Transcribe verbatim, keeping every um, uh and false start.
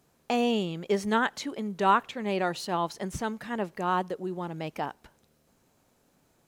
aim is not to indoctrinate ourselves in some kind of God that we want to make up.